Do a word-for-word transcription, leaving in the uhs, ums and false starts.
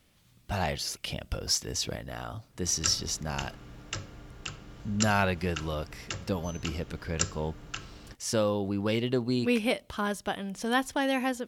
But I just can't post this right now. This is just not not a good look. Don't want to be hypocritical. So we waited a week. We hit pause button. So that's why there has